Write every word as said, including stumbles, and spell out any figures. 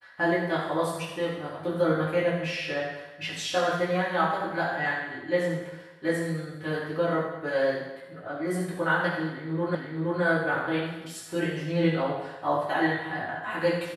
هل أنت خلاص مش هت هتفضل مكانك مش مش هتشتغل تاني يعني؟ أعتقد لأ، يعني لازم لازم ت تجرّب لازم تكون عندك المرونة المرونة عن طريق software engineering أو أو تتعلم ح حاجات